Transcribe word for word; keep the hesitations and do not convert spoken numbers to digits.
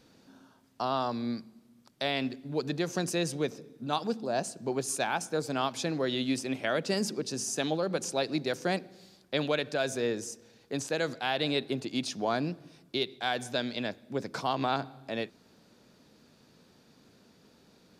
Um, and what the difference is with, not with less, but with SaaS, there's an option where you use inheritance, which is similar but slightly different. And what it does is, instead of adding it into each one, it adds them in a, with a comma, and it